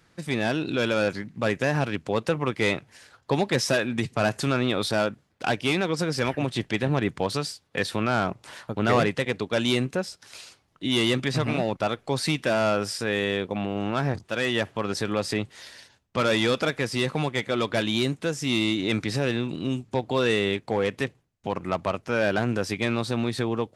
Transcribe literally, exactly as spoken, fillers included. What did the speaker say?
Al final, lo de la var- varita de Harry Potter, porque ¿cómo que sa- disparaste a una niña? O sea, aquí hay una cosa que se llama como chispitas mariposas. Es una, una Ok. varita que tú calientas y ella empieza como Ujú. a botar cositas, eh, como unas estrellas, por decirlo así. Pero hay otra que sí es como que lo calientas y empieza a salir un poco de cohete por la parte de adelante, así que no sé muy seguro